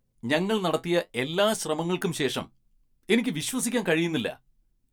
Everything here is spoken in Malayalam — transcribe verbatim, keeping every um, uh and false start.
ഞങ്ങൾ നടത്തിയ എല്ലാ ശ്രമങ്ങൾക്കും ശേഷം എനിക്ക് വിശ്വസിക്കാൻ കഴിയുന്നില്ല!